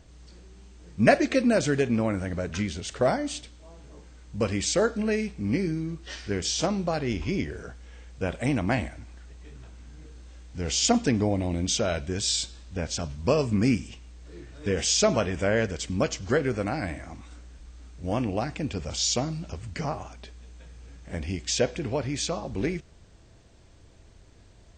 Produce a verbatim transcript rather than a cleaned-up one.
Nebuchadnezzar didn't know anything about Jesus Christ, but he certainly knew there's somebody here that ain't a man. There's something going on inside this that's above me. There's somebody there that's much greater than I am. One likened to the Son of God. And he accepted what he saw, believed.